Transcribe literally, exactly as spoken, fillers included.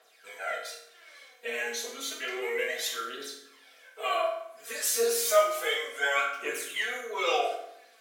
Nice. And so this will be a little mini-series. Uh, this is something that if you will